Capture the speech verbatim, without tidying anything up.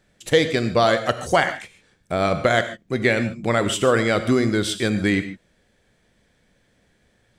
taken by a quack uh, back, again, when I was starting out doing this in the